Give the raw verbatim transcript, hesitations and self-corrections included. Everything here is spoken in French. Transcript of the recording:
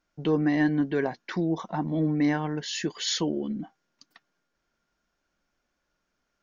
Domaine de la Tour à Montmerle-sur-Saône.